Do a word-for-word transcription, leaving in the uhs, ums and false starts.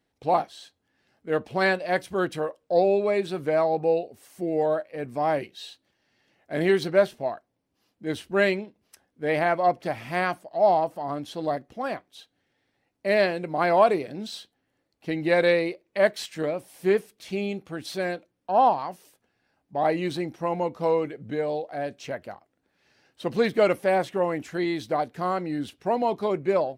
Plus, their plan experts are always available for advice. And here's the best part. This spring, they have up to half off on select plans. And my audience can get an extra fifteen percent off by using promo code BILL at checkout. So please go to fast growing trees dot com, use promo code BILL